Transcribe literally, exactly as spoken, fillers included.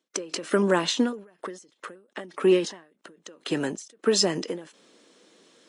data from rational requisite pro and create output documents to present in a